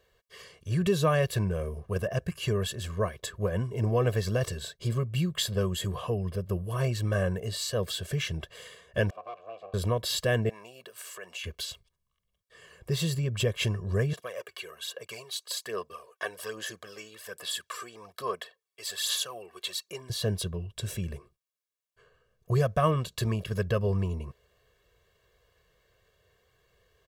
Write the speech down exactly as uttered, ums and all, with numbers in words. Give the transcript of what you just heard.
You desire to know whether Epicurus is right when, in one of his letters, he rebukes those who hold that the wise man is self-sufficient and does not stand in need of friendships. This is the objection raised by Epicurus against Stilbo and those who believe that the supreme good is a soul which is insensible to feeling. We are bound to meet with a double meaning.